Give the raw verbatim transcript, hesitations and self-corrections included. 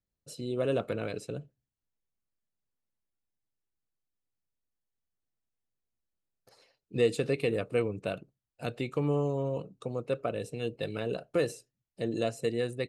Sí, vale la pena vérsela. De hecho, te quería preguntar, ¿a ti cómo, cómo te parece en el tema de la, pues, en las series de